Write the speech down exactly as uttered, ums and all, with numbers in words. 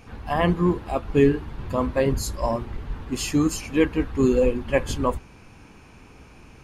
Andrew Appel campaigns on issues related to the interaction of